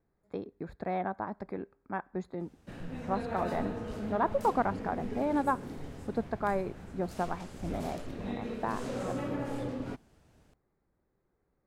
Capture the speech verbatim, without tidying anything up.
just treenata, että kyllä mä pystyn raskauden, no läpi koko raskauden treenata, mutta totta kai jossain vaiheessa se menee siihen, että